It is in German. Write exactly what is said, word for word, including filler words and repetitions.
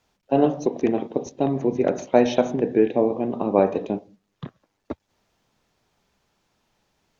Danach zog sie nach Potsdam, wo sie als freischaffende Bildhauerin arbeitete.